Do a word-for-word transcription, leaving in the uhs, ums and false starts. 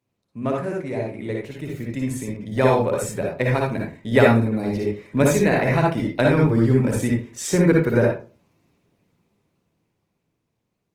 ꯃꯈꯜ ꯀꯌꯥꯒꯤ ꯏꯂꯦꯛꯇ꯭ꯔꯤꯛꯀꯤ ꯐꯤꯇꯤꯡꯁꯤꯡ ꯌꯥꯎꯕ ꯑꯁꯤꯗ ꯑꯩꯍꯥꯛꯅ ꯌꯥꯝꯅ ꯅꯨꯡꯉꯥꯏꯖꯩ꯫ ꯃꯁꯤꯅ ꯑꯩꯍꯥꯛꯀꯤ ꯑꯅꯧꯕ ꯌꯨꯝ ꯑꯁꯤ ꯁꯦꯝꯒꯠꯄꯗ